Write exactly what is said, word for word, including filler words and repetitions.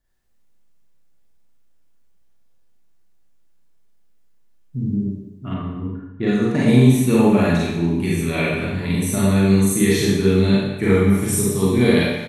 Hı hı, anladım. Ya zaten en iyisi de o bence bu gezilerde. Hani insanların nasıl yaşadığını görme fırsatı oluyor ya.